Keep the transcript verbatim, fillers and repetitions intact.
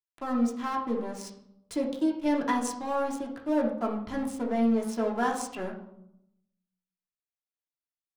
Firm's happiness to keep him as far as he could from Pennsylvania Sylvester.